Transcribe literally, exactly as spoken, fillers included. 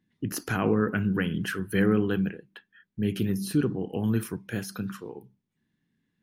Its power and range are very limited, making it suitable only for pest control.